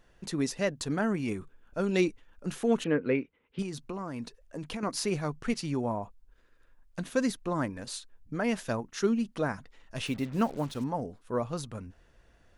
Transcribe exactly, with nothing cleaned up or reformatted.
to his head to marry you, only, unfortunately, he is blind and cannot see how pretty you are." And for this blindness, Maya felt truly glad, as she did not want a mole for a husband.